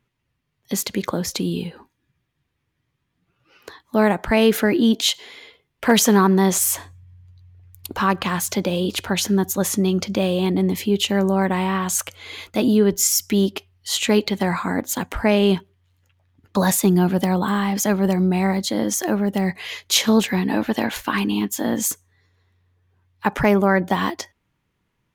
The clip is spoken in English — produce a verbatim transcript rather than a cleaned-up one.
is to be close to you. Lord, I pray for each person on this podcast today, each person that's listening today and in the future. Lord, I ask that you would speak straight to their hearts. I pray blessing over their lives, over their marriages, over their children, over their finances. I pray, Lord, that